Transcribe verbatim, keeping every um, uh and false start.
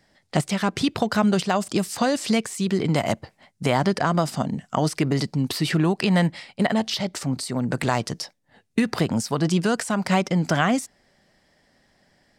Das Therapieprogramm durchlauft ihr voll flexibel in der App, werdet aber von ausgebildeten PsychologInnen in einer Chatfunktion begleitet. Übrigens wurde die Wirksamkeit in dreißig